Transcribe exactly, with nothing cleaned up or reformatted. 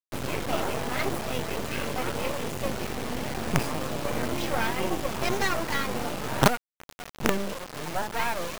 Try. Them don't got it. Them don't got it.